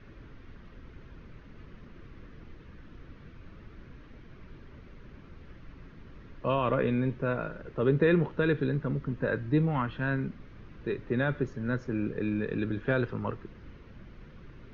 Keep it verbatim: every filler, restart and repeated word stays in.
اه رأيي ان انت، طب انت ايه المختلف اللي انت ممكن تقدمه عشان ت- تنافس الناس ال- ال- اللي بالفعل في الماركت؟